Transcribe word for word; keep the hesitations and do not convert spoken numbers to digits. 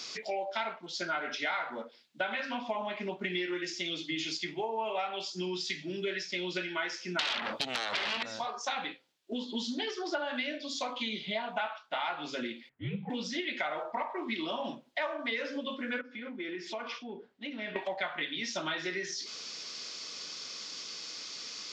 colocaram para o cenário de água, da mesma forma que no primeiro eles têm os bichos que voam, lá no, no segundo eles têm os animais que nadam. Eles falam, sabe, os, os mesmos elementos, só que readaptados ali. Inclusive, cara, o próprio vilão é o mesmo do primeiro filme. Eles só, tipo, nem lembro qual que é a premissa, mas eles...